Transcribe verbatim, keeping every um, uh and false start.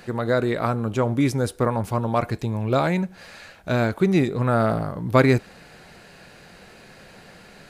che magari hanno già un business però non fanno marketing online, eh, quindi una varietà.